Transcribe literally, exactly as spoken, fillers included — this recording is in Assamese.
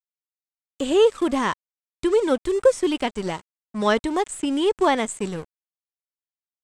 হেই সুধা, তুমি নতুনকৈ চুলি কাটিলা। মই তোমাক চিনিয়েই পোৱা নাছিলোঁ।